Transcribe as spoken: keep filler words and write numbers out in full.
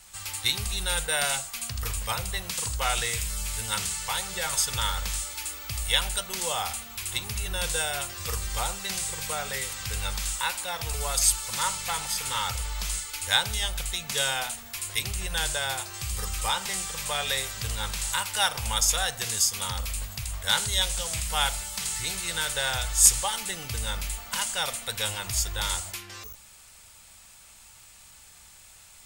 tinggi nada berbanding terbalik dengan panjang senar. Yang kedua, tinggi nada berbanding terbalik dengan akar luas penampang senar. Dan yang ketiga, tinggi nada berbanding terbalik dengan akar massa jenis senar. Dan yang keempat, tinggi nada sebanding dengan akar tegangan senar.